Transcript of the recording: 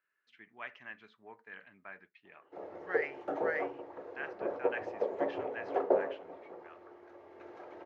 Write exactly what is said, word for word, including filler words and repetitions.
street. Why can't I just walk there and buy the P L? Right, right. That's the third axis, frictionless transaction, if you will.